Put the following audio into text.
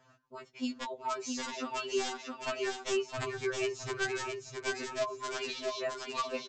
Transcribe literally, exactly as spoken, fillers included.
with people on social media, social media, Facebook, your Instagram, Instagram, to build relationships.